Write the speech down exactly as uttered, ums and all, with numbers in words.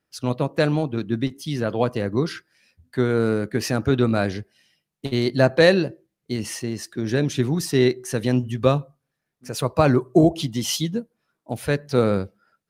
Parce qu'on entend tellement de, de bêtises à droite et à gauche que, que c'est un peu dommage. Et l'appel, et c'est ce que j'aime chez vous, c'est que ça vienne du bas, que ça ne soit pas le haut qui décide. En fait, euh,